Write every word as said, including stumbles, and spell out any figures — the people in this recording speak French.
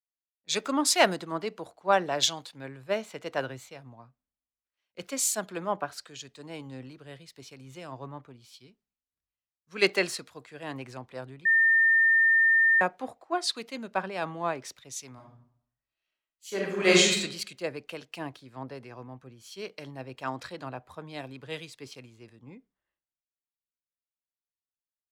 Je commençais à me demander pourquoi l'agente me levait s'était adressée à moi. Était-ce simplement parce que je tenais une librairie spécialisée en romans policiers? Voulait-elle se procurer un exemplaire du livre? Ah, pourquoi souhaitait me parler à moi expressément? Si elle voulait juste discuter avec quelqu'un qui vendait des romans policiers, elle n'avait qu'à entrer dans la première librairie spécialisée venue.